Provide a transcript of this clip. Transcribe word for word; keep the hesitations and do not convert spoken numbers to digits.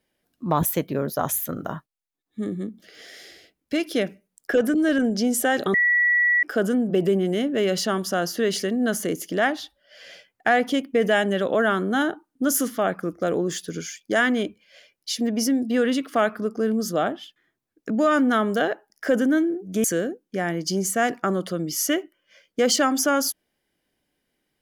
bahsediyoruz aslında. Hı hı. Peki kadınların cinsel kadın bedenini ve yaşamsal süreçlerini nasıl etkiler? Erkek bedenleri oranla nasıl farklılıklar oluşturur? Yani şimdi bizim biyolojik farklılıklarımız var. Bu anlamda kadının genesi yani cinsel anatomisi yaşamsal